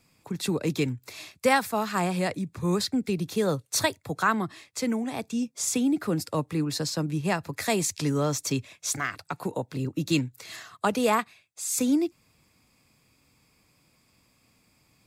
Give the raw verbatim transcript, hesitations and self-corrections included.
kultur igen. Derfor har jeg her i påsken dedikeret tre programmer til nogle af de scenekunstoplevelser, som vi her på Kreds glæder os til snart at kunne opleve igen. Og det er scene